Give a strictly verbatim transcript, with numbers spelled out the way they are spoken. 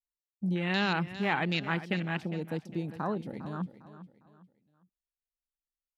Yeah, yeah, I mean, I can't imagine what it's like to be in college right now.